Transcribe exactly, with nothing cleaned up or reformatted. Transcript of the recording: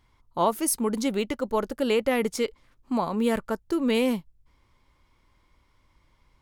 Office முடிஞ்சு வீட்டுக்கு போறதுக்கு லேட் ஆயிடுச்சு, மாமியார் கத்துமே.